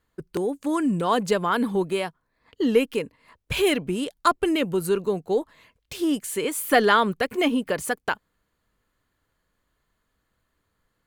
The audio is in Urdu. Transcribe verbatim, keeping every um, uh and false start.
تو وہ نوجوان ہو گیا لیکن پھر بھی اپنے بزرگوں کو ٹھیک سے سلام تک نہیں کر سکتا۔